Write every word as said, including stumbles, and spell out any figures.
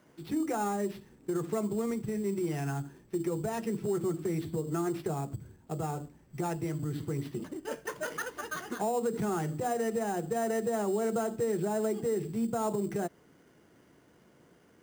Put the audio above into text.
Two guys that are from Bloomington, Indiana, that go back and forth on Facebook nonstop about goddamn Bruce Springsteen. All the time. Da-da-da, da-da-da, what about this? I like this, deep album cut.